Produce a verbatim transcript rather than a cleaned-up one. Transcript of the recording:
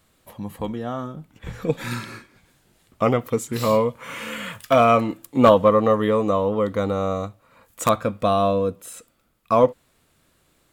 homophobia. On a pussy hole. Um, no, but on a real note, we're gonna talk about our